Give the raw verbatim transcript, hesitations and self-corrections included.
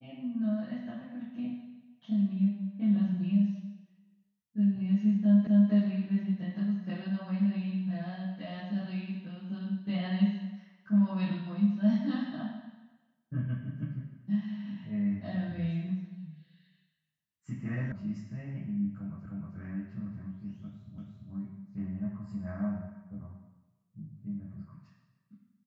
Eh, no, está mejor que, que el mío, que los míos. Los míos sí están tan terribles. Intenta buscar uno bueno y nada te hace reír. Todos son, te dan es como vergüenza. Eh, A pues, ver, si quieres un chiste y como te, como te había dicho, me tengo que ir porque voy, voy que ir a cocinar algo, pero dime, te escucho.